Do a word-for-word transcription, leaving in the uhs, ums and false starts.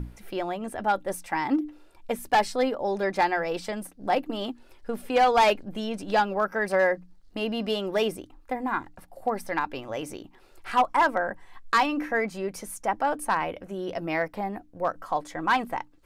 feelings about this trend, especially older generations like me who feel like these young workers are maybe being lazy. They're not. Of course they're not being lazy. However, I encourage you to step outside of the American work culture mindset.